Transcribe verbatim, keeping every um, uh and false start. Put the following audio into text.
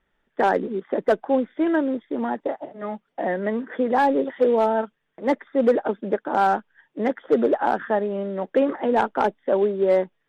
بالتالي ستكون سمة من سماته أنه من خلال الحوار نكسب الأصدقاء، نكسب الآخرين، نقيم علاقات سوية،